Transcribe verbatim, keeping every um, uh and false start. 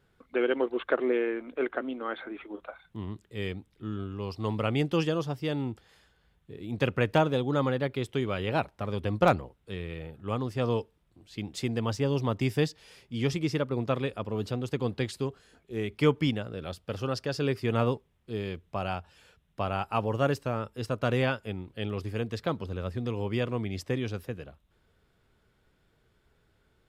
deberemos buscarle el camino a esa dificultad. Uh-huh. Eh, los nombramientos ya nos hacían eh, interpretar de alguna manera que esto iba a llegar, tarde o temprano. Eh, lo ha anunciado sin, sin demasiados matices, y yo sí quisiera preguntarle, aprovechando este contexto, eh, ¿qué opina de las personas que ha seleccionado eh, para... para abordar esta, esta tarea en, en los diferentes campos, delegación del gobierno, ministerios, etcétera?